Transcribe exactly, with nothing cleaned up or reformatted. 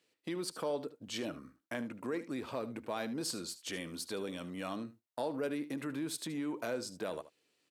He was called Jim, and greatly hugged by Missus James Dillingham Young, already introduced to you as Della.